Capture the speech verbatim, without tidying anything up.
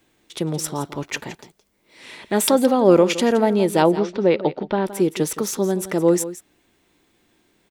Ešte musela počkať. Nasledovalo rozčarovanie z augustovej okupácie Československa vojsk